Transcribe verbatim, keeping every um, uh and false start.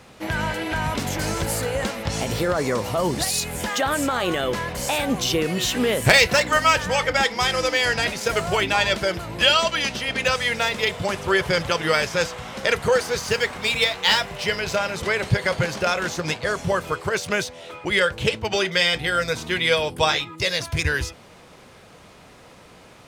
And here are your hosts, John Mino and Jim Schmidt. Hey, thank you very much. Welcome back. Mino the Mayor, ninety-seven point nine F M W G B W, ninety-eight point three F M W I S S. And, of course, the Civic Media app. Jim is on his way to pick up his daughters from the airport for Christmas. We are capably manned here in the studio by Dennis Peters.